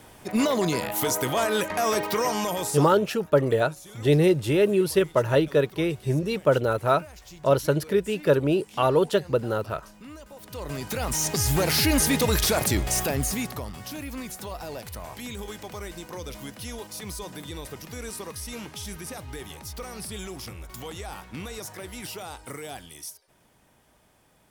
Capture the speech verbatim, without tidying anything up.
ना लुनिए festival electron. Himanshu पंड्या, जिन्हें जे एन यू से पढ़ाई करके हिंदी पढ़ना था और संस्कृति कर्मी आलोचक बनना था। Повторний транс з вершин світових чартів. Стань свідком чарівництва електро. Пільговий попередній продаж квитків сімсот дев'яносто чотири сорок сім шістдесят дев'ять. Transillusion. Твоя найяскравіша реальність.